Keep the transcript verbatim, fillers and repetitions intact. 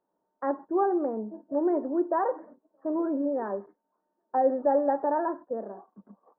Actualment només vuit arcs són originals, els del lateral esquerre.